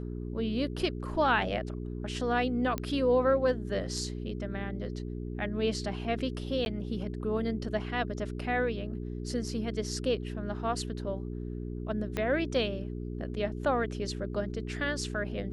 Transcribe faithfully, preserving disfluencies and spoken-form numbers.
Will you keep quiet, or shall I knock you over with this?" he demanded, and raised a heavy cane he had grown into the habit of carrying since he had escaped from the hospital, on the very day that the authorities were going to transfer him